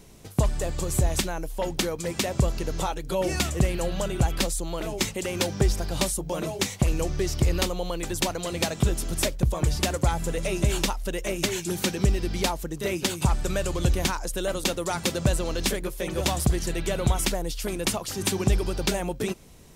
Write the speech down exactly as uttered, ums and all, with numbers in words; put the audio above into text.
Fuck that puss ass nine to four girl, make that bucket a pot of gold. It ain't no money like hustle money. It ain't no bitch like a hustle bunny. Ain't no bitch getting none of my money. That's why the money got a clip to protect her from me. She gotta ride for the A, pop for the A, live for the minute to be out for the day. Pop the metal, we're looking hot as stilettos. Got the rock with the bezel on the trigger finger. Boss bitch of the ghetto, my Spanish trainer. Talk shit to a nigga with a blammo beat.